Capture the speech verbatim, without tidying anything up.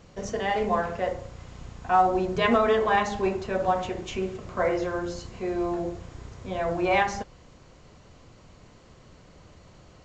Cincinnati market. Uh, we demoed it last week to a bunch of chief appraisers who, you know, we asked them